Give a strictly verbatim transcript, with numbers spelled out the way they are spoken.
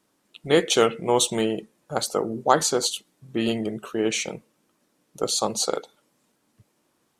"Nature knows me as the wisest being in creation," the sun said.